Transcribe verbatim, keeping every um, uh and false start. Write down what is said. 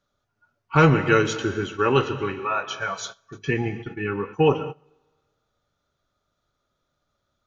Homer goes to his relatively large house pretending to be a reporter.